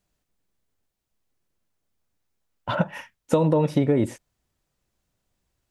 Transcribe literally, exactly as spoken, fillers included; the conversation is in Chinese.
中东西可以吃。